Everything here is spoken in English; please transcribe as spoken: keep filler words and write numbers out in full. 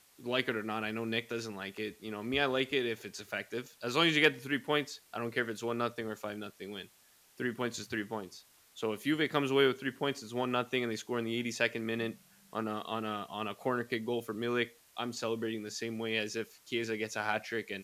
like it or not. I know Nick doesn't like it. You know, me, I like it if it's effective. As long as you get the three points, I don't care if it's one nothing or five nothing win. Three points is three points. So if Juve comes away with three points, it's one nothing, and they score in the eighty-second minute on a on a on a corner kick goal for Milik, I'm celebrating the same way as if Chiesa gets a hat trick and